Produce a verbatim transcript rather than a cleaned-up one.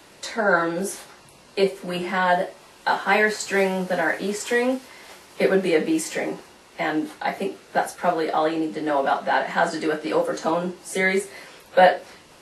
terms, if we had a higher string than our E string, it would be a B string. And I think that's probably all you need to know about that. It has to do with the overtone series. But